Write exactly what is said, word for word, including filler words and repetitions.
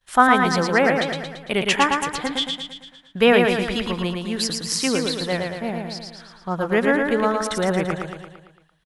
Fine is a rarity. It attracts attention. Very few people make use of the sewers for their affairs, while the river belongs to everybody.